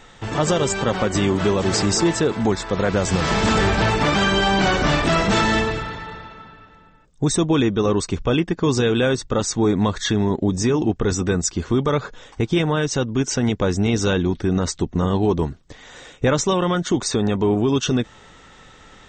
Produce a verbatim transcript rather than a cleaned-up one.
А зараз пра падзеі ў Беларусі і свеце больш падрабязна. Усё болей беларускіх палітыкаў заяўляюць пра свой магчымы ўдзел у прэзідэнцкіх выбарах, якія маюць адбыцца не пазней за люты наступнага году. Ярослав Романчук сёння быў вылучаны